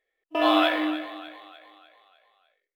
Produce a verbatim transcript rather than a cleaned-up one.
Five,